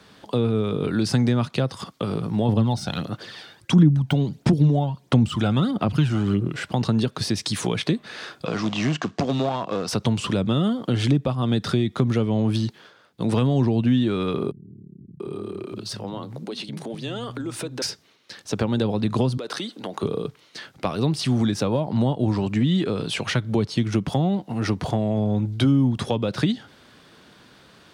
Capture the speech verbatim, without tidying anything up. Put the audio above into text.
Euh, le cinq D Mark quatre, euh, moi vraiment, c'est un... tous les boutons, pour moi, tombent sous la main. Après, je ne suis pas en train de dire que c'est ce qu'il faut acheter. Euh, je vous dis juste que pour moi, euh, ça tombe sous la main. Je l'ai paramétré comme j'avais envie. Donc vraiment, aujourd'hui, euh, euh, c'est vraiment un boîtier qui me convient. Le fait de... ça permet d'avoir des grosses batteries. Donc, euh, par exemple, si vous voulez savoir, moi, aujourd'hui, euh, sur chaque boîtier que je prends, je prends deux ou trois batteries.